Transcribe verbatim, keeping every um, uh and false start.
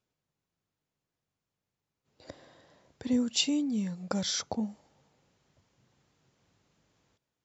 приучение к горшку